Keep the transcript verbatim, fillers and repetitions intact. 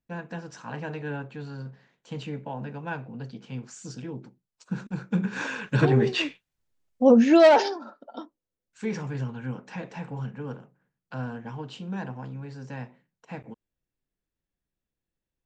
但但是查了一下那个就是天气预报，那个曼谷那几天有四十六度，然后就没去。好热呀！非常非常的热，泰泰国很热的。呃，然后清迈的话，因为是在泰国。